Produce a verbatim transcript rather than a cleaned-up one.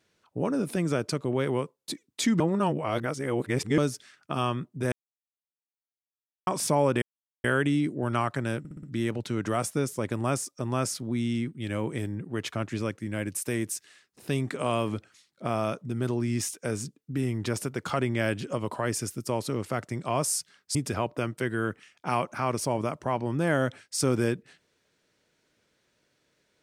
One of the things I took away, well, two, no, I gotta say, I guess, was um, that without solidarity, we're not going to be able to address this. Like, unless, unless we, you know, in rich countries like the United States, think of uh, the Middle East as being just at the cutting edge of a crisis that's also affecting us. So we need to help them figure out how to solve that problem there, so that